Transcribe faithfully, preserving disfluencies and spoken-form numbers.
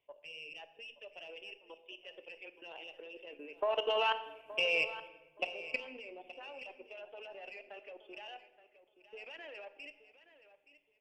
eh, gratuito para venir, como sí se hace, por ejemplo, en la provincia de Córdoba. Eh, la cuestión de las aulas, que son las aulas de arriba están clausuradas, se van a debatir